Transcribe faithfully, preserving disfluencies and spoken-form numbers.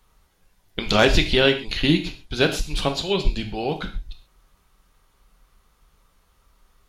Im Dreißigjährigen Krieg besetzten Franzosen die Burg.